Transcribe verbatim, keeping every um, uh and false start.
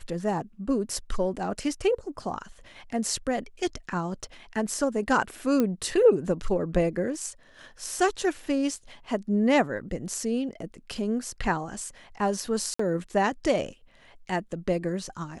After that, Boots pulled out his tablecloth and spread it out, and so they got food too, the poor beggars. Such a feast had never been seen at the king's palace as was served that day at the Beggar's Isle.